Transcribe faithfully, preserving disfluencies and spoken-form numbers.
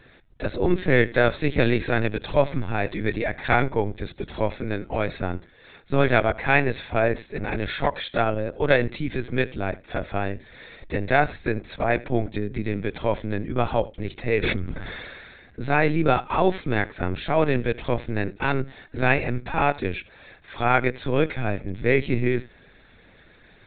Das Umfeld darf sicherlich seine Betroffenheit über die Erkrankung des Betroffenen äußern, sollte aber keinesfalls in eine Schockstarre oder in tiefes Mitleid verfallen, denn das sind zwei Punkte, die den Betroffenen überhaupt nicht helfen. Sei lieber aufmerksam, schau den Betroffenen an, sei empathisch, frage zurückhaltend, welche Hilfe